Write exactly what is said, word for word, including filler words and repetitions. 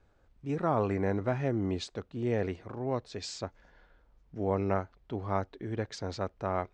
Virallinen vähemmistökieli Ruotsissa vuonna tuhatyhdeksänsataaneljäkymmentäkolme